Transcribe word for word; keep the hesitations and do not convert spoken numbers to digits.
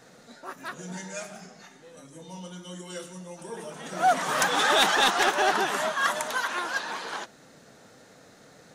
Your name after you? Your mama didn't know your ass wasn't gonna grow. I can tell you.